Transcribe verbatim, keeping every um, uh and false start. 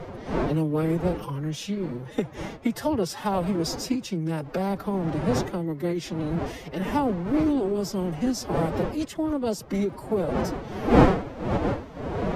in a way that honors you. He told us how he was teaching that back home to his congregation, and, and how real it was on his heart that each one of us be equipped